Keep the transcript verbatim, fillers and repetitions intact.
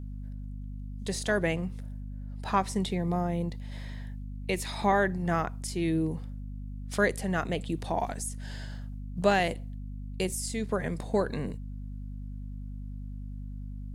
disturbing pops into your mind, it's hard not to, for it to not make you pause. But it's super important